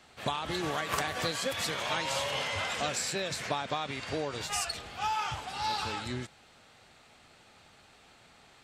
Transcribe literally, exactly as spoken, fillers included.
Bobby right back to Zipser. Nice assist by Bobby Portis.